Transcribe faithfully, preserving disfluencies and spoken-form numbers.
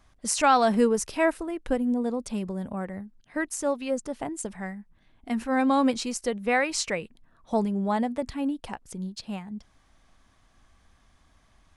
Estrella, who was carefully putting the little table in order, heard Sylvia's defense of her, and for a moment she stood very straight, holding one of the tiny cups in each hand.